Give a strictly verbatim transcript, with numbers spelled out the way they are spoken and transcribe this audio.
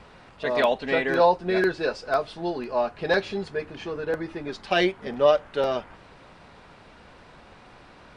Check the alternator. Check the alternators, yeah. Yes, absolutely. Uh, connections, making sure that everything is tight and not uh,